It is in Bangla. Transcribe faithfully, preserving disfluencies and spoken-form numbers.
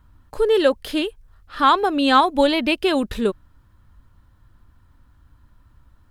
তক্ষুনি লক্ষ্মী হাম্ মিয়াঁও বলে ডেকে উঠল।